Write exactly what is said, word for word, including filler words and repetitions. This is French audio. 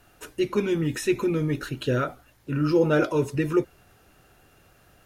Economics Econometrica et le Journal of Development.